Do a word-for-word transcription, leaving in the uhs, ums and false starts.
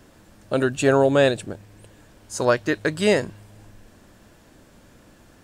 under General Management. Select it again.